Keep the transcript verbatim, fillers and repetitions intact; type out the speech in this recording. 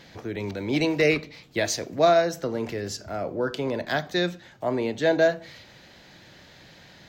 including the meeting date. Yes, it was. The link is uh, working and active on the agenda.